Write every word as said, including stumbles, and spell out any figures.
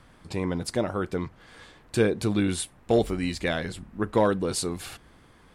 team, and it's going to hurt them to to lose both of these guys, regardless of